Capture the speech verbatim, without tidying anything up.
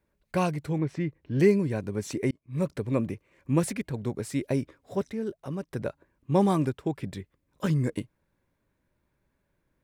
ꯀꯥꯒꯤ ꯊꯣꯡ ꯑꯁꯤ ꯂꯦꯡꯉꯨ ꯌꯥꯗꯕꯁꯤ ꯑꯩ ꯉꯛꯇꯕ ꯉꯝꯗꯦ! ꯃꯁꯤꯒꯤ ꯊꯧꯗꯣꯛ ꯑꯁꯤ ꯑꯩ ꯍꯣꯇꯦꯜ ꯑꯃꯠꯇꯗ ꯃꯃꯥꯡꯗ ꯊꯣꯛꯈꯤꯗ꯭ꯔꯤ꯫ ꯑꯩ ꯉꯛꯏ!